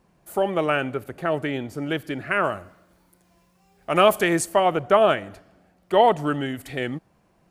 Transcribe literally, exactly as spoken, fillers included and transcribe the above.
from the land of the Chaldeans and lived in Haran. And after his father died, God removed him